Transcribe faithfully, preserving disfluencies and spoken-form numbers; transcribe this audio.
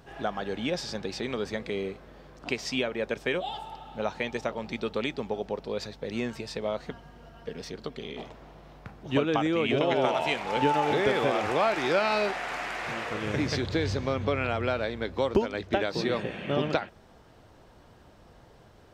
la mayoría, sesenta y seis, nos decían que, que sí habría tercero. La gente está con Tito Tolito, un poco por toda esa experiencia, ese bagaje, pero es cierto que... Yo les digo, yo, que están haciendo, ¿eh? Yo no veo ¡qué barbaridad! Y si ustedes se ponen a hablar, ahí me cortan Punta la inspiración. No, no.